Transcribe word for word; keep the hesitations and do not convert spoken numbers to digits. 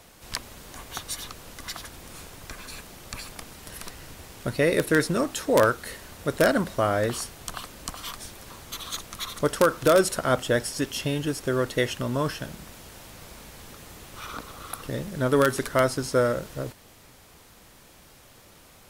Okay, if there's no torque, what that implies, what torque does to objects is it changes their rotational motion. Okay, in other words, it causes a, a